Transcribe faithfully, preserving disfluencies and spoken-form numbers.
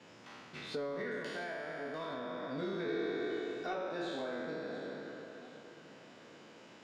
So here's the pad. We're going to move it up this way.